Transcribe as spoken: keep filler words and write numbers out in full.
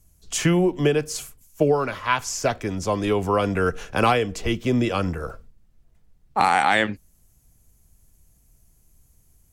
Two minutes, four and a half seconds on the over-under, and I am taking the under. I, I am